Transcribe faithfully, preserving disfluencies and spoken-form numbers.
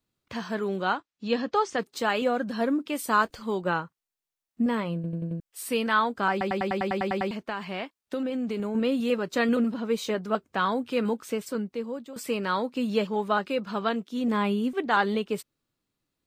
ठहरूंगा, यह तो सच्चाई और धर्म के साथ होगा। नाइन सेनाओं का कहता है, तुम इन दिनों में ये वचन उन भविष्यद्वक्ताओं के मुख से सुनते हो जो सेनाओं के यहोवा के भवन की नाईव डालने के